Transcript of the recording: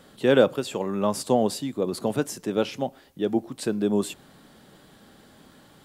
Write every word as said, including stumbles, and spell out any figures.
qui elle après sur l'instant aussi, quoi, parce qu'en fait c'était vachement, il y a beaucoup de scènes d'émotion.